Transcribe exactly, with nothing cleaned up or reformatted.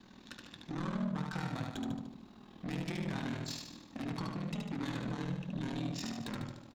Lorong Bakar Batu, Mandarin Gardens, and Cognitive Development Learning Centre.